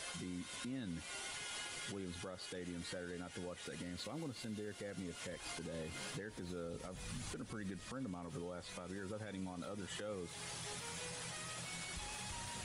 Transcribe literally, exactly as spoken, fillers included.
be in Williams-Brice Stadium Saturday night to watch that game. So I'm going to send Derek Abney a text today. Derek is a, I've been a pretty good friend of mine over the last five years. I've had him on other shows.